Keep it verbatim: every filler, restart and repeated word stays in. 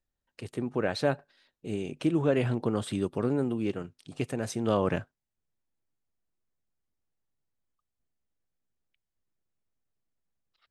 que estén por allá, eh, ¿qué lugares han conocido? ¿Por dónde anduvieron? ¿Y qué están haciendo ahora?